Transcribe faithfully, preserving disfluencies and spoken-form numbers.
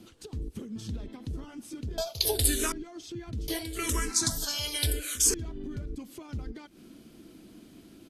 French like a France, you there. Put it on your she a when she feeling. See a pray to Father God.